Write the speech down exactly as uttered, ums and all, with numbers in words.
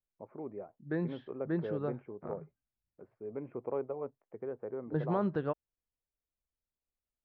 المفروض يعني. في بنش ناس تقول لك بنش وده. بنش اه. وتراي. بس بنش وتراي دوت انت كده تقريبا مش بتلعب. منطق.